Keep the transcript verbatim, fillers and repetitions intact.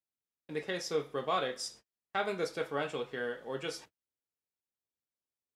In the case of robotics, having this differential here, or just